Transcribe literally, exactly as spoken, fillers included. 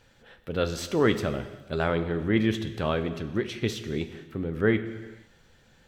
but as a storyteller, allowing her readers to dive into rich history from a very